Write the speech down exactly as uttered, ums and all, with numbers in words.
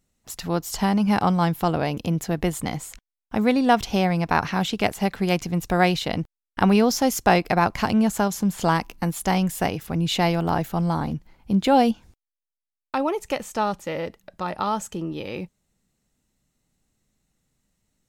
towards turning her online following into a business. I really loved hearing about how she gets her creative inspiration, and we also spoke about cutting yourself some slack and staying safe when you share your life online. Enjoy! I wanted to get started by asking you,